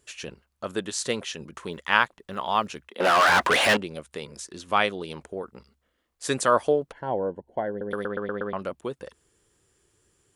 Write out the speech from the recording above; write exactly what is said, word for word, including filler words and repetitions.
of the distinction between act and object in our apprehending of things is vitally important, since our whole power of acquiring wound up with it.